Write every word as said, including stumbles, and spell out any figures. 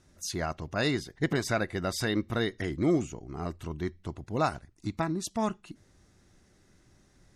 paese e pensare che da sempre è in uso un altro detto popolare: i panni sporchi